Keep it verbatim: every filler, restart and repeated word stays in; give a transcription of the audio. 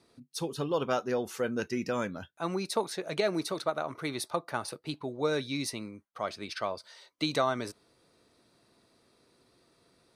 talked a lot about the old friend, the D-dimer. And we talked, to, again, we talked about that on previous podcasts, that people were using prior to these trials. D-dimers